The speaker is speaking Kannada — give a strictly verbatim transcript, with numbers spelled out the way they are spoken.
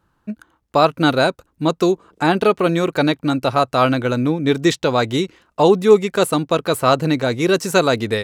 ಪಾರ್ಟ್ನರ್ಅಪ್ ಮತ್ತು ಆಂಟ್ರಪ್ರನ್ಯೂರ್ ಕನೆಕ್ಟ್ನಂತಹ ತಾಣಗಳನ್ನು ನಿರ್ದಿಷ್ಟವಾಗಿ ಔದ್ಯೋಗಿಕ ಸಂಪರ್ಕ ಸಾಧನೆಗಾಗಿ ರಚಿಸಲಾಗಿದೆ.